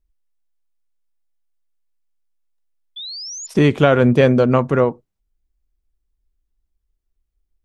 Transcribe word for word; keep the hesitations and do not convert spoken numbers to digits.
Sí, claro, entiendo, no, pero